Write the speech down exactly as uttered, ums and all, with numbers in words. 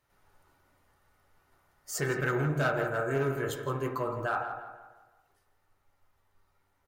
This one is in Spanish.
Se le pregunta a Verdadero y responde con "da".